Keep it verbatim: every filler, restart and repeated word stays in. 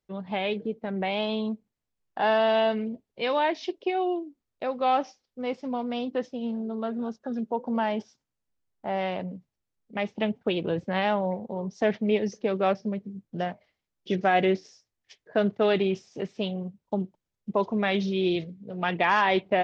no reggae também. Ahn, eu acho que eu, eu gosto nesse momento, assim, numas músicas um pouco mais, mais tranquilas, né? O, o surf music eu gosto muito da, de vários cantores, assim, com um pouco mais de uma gaita.